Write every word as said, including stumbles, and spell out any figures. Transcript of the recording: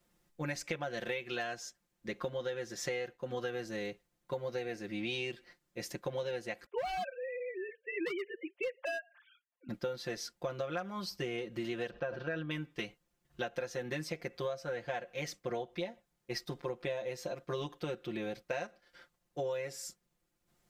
un esquema de reglas, de cómo debes de ser, cómo debes de, cómo debes de vivir, este, cómo debes de actuar, este, leyes de etiqueta. Entonces, cuando hablamos de, de libertad, realmente la trascendencia que tú vas a dejar es propia, es tu propia, es el producto de tu libertad, o es